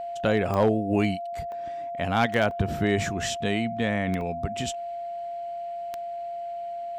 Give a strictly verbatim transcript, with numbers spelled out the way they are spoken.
Stayed a whole week, and I got to fish with Steve Daniel, but just